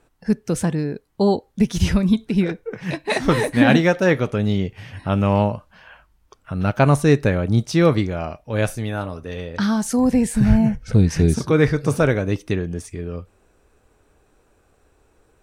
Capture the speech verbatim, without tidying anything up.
フットサルをできるようにっていう。そうですね。ありがたいことに、あの、中野生態は日曜日がお休みなので。ああ、そうですね。そうです、そうです。そこでフットサルができてるんですけど。